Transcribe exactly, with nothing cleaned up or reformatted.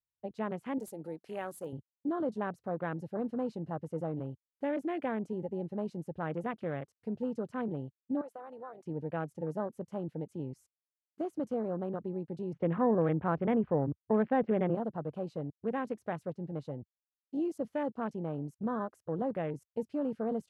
Like Janus Henderson Group P L C. Knowledge Labs programs are for information purposes only. There is no guarantee that the information supplied is accurate, complete or timely, nor is there any warranty with regards to the results obtained from its use. This material may not be reproduced in whole or in part in any form, or referred to in any other publication, without express written permission. Use of third-party names, marks, or logos is purely for illustration.